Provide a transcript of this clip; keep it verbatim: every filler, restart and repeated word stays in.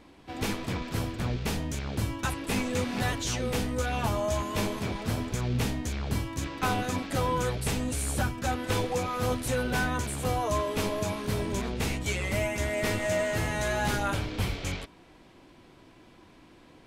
I feel natural. I'm going to suck on the world till I'm full. Yeah.